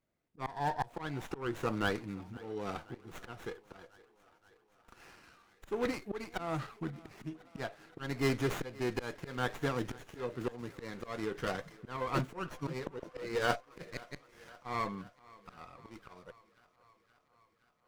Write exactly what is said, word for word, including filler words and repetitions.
I'll, I'll find the story some night and we'll, uh, we'll discuss it. But. So what do you, what do you, uh, what, yeah, Renegade just said, did uh, Tim accidentally just queue up his OnlyFans audio track? No, unfortunately it was a, uh, um, uh, what do you call it?